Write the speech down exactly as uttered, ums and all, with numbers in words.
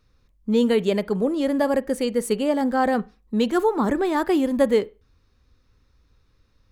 நீங்கள் எனக்கு முன் இருந்தவருக்கு செய்த சிகை அலங்காரம் மிகவும் அருமையாக இருந்தது.